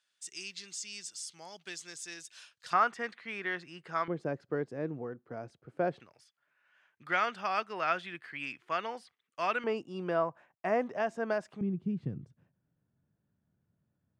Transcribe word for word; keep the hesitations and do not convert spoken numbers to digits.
agencies, small businesses, content creators, e-commerce experts, and WordPress professionals. Groundhog allows you to create funnels, automate email, and S M S communications.